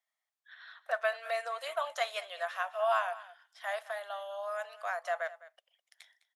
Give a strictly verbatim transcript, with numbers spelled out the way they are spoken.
แต่เป็นเมนูที่ต้องใจเย็นอยู่นะคะ เพราะว่าใช้ไฟร้อนกว่าจะแบบ